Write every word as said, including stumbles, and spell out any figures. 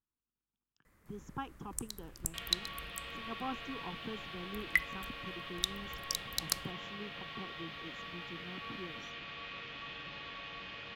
Despite topping the ranking, Singapore still offers value in some categories, especially compared with its regional peers.